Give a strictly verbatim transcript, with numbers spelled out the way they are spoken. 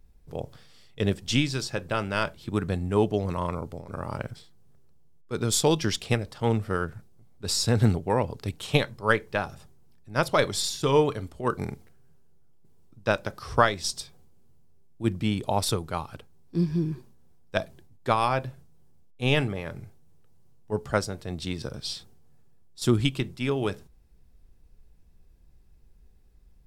And if Jesus had done that, he would have been noble and honorable in our eyes. But those soldiers can't atone for the sin in the world. They can't break death. And that's why it was so important that the Christ would be also God. Mm-hmm. That God and man were present in Jesus. So he could deal with